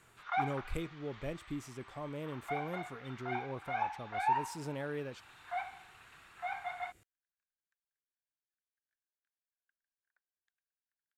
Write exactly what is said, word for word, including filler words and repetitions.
you know, capable bench pieces to come in and fill in for injury or foul trouble. So this is an area that